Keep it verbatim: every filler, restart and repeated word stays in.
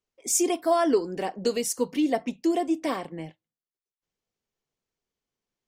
Si recò a Londra, dove scoprì la pittura di Turner.